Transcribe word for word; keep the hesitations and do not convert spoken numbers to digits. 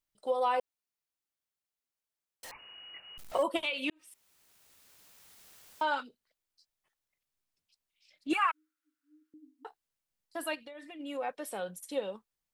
Equalizer. Okay, you. Um. Yeah. Because like, there's been new episodes too.